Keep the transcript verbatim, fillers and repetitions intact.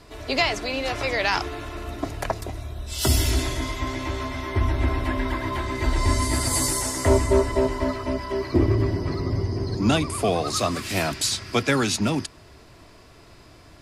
You guys, we need to figure it out. Night falls on the camps, but there is no